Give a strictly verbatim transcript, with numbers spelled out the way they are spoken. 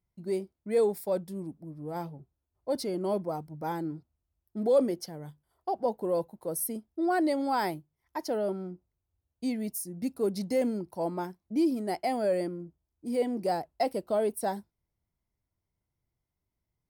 igwe rie ụfọdụ rukpuru ahụ. O chere na ọ bụ abụba anụ. Mgbe o mechara, ọ kpọkuru ọkụkọ sị, nwanne m nwaanyị, achọrọ m iritu, biko jide m nke ọma n'ihi na enwere m ihe m ga-ekekọrịta